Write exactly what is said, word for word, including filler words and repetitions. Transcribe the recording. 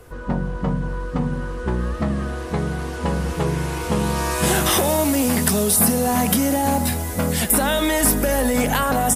Hold me close till I get up. Time is barely on our